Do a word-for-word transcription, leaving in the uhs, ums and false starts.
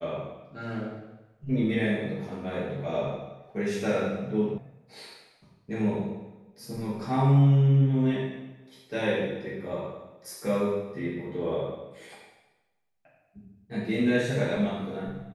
うん。未来のこと考えるとか、これしたらどう、でも、その勘をね、鍛えるっていうか、使うっていうことは、なんか現代社会であんまなくない？